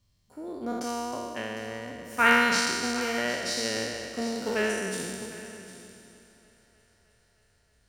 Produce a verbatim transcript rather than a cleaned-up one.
no to e, fajnie, jeśli umie się komunikować z ludźmi.